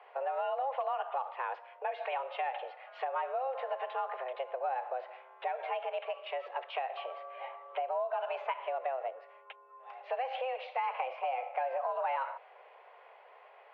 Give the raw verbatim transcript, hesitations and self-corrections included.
And there were an awful lot of clock towers, mostly on churches, so my rule to the photographer who did the work was, don't take any pictures of churches. They've all got to be secular buildings. So this huge staircase here goes all the way up.